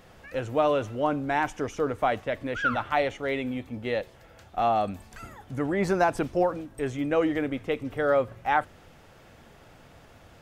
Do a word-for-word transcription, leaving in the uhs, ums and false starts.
as well as one master certified technician, the highest rating you can get. Um, the reason that's important is you know you're going to be taken care of after